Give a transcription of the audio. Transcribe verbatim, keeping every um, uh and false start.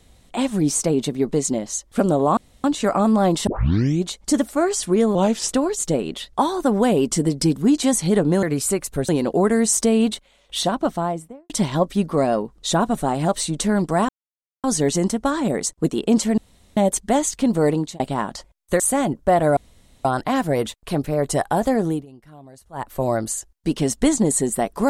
every stage of your business, from the launch your online shop stage to the first real-life store stage, all the way to the did we just hit a million thirty-six percent orders stage. Shopify's there to help you grow. Shopify helps you turn browsers into buyers with the internet's best converting checkout. thirty percent better on average compared to other leading commerce platforms. Because businesses that grow